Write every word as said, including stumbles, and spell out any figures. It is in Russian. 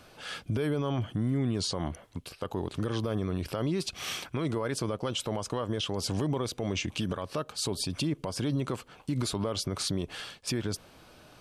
Дэвином Нюнисом. Вот такой вот гражданин у них там есть. Ну и говорится в докладе, что Москва вмешивалась в выборы с помощью кибератак, соцсетей, посредников и государственных СМИ. Свидетельство